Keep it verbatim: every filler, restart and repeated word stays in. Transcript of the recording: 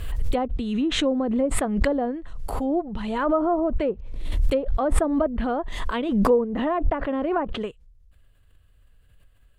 त्या T V शोमधले संकलन खूप भयावह होते. ते असंबद्ध आणि गोंधळात टाकणारे वाटले.